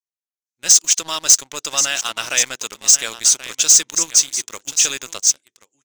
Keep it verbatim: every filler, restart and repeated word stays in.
Dnes už to máme zkompletované a nahrajeme to do městského KISu pro časy budoucí i pro účely dotace.